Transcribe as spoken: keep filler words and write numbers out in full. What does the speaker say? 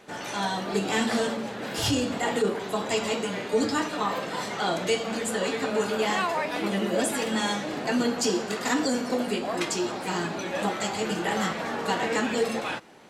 uh, bình an hơn khi đã được vòng tay Thái Bình cứu thoát họ ở bên biên giới Cambodia. Một lần nữa xin uh, cảm ơn chị, cảm ơn công việc của chị và vòng tay Thái Bình đã làm và đã cảm ơn